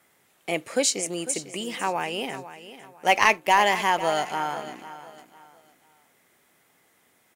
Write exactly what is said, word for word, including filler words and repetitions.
and pushes me to be how I am. Like, I gotta have a, um,